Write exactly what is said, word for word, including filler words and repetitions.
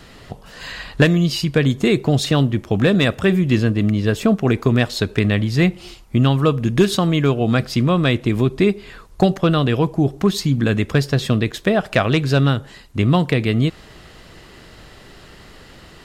La municipalité est consciente du problème et a prévu des indemnisations pour les commerces pénalisés. Une enveloppe de deux cent mille euros maximum a été votée, comprenant des recours possibles à des prestations d'experts, car l'examen des manques à gagner